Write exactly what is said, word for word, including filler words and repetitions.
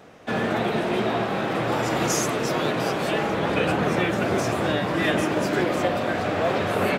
Yes, it's